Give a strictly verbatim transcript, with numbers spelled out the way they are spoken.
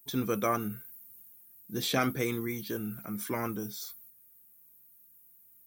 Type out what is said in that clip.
Verdun, the Champagne region and Flanders.